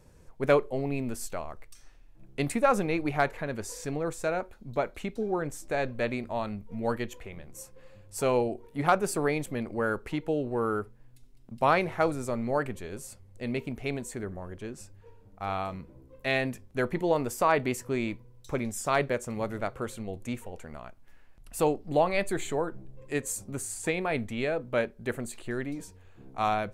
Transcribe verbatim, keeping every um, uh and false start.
without owning the stock. In two thousand eight, we had kind of a similar setup, but people were instead betting on mortgage payments. So you had this arrangement where people were buying houses on mortgages and making payments to their mortgages. Um, and there are people on the side basically putting side bets on whether that person will default or not. So long answer short, it's the same idea, but different securities. Uh,